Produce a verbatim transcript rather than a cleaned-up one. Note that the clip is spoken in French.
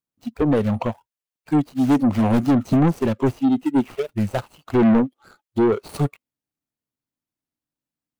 diplôme, elle est encore peu utilisée, donc j'en redis un petit mot, c'est la possibilité d'écrire des articles longs de structure